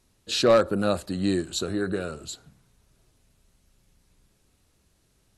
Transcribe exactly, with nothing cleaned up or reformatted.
sharp enough to use. So here goes.